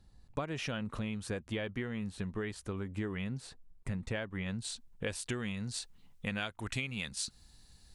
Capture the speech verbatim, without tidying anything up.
Badischon claims that the Iberians embraced the Ligurians, Cantabrians, Asturians, and Aquitanians.